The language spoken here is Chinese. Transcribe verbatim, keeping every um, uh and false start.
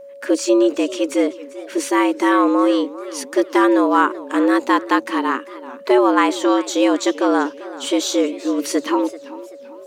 口にできず塞いだ思い作ったのはあなただから。对我来说只有这个了，却是如此痛。